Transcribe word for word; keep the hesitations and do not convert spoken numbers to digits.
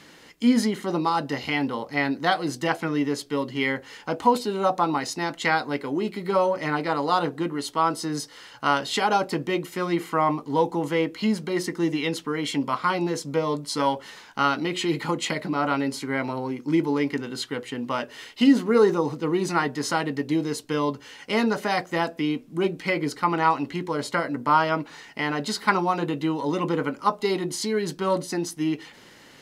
easy for the mod to handle, and that was definitely this build here. I posted it up on my Snapchat like a week ago, and I got a lot of good responses. Uh, shout out to Big Philly from Local Vape. He's basically the inspiration behind this build, so uh, make sure you go check him out on Instagram. I'll leave a link in the description, but he's really the, the reason I decided to do this build, and the fact that the Rig Pig is coming out and people are starting to buy them, and I just kind of wanted to do a little bit of an updated series build since the